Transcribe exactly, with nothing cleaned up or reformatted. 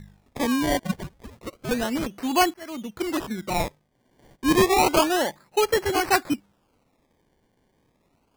뱀의 영향이 두 번째로 높은 곳입니다. 이 부분의 경우 호수 증원사 기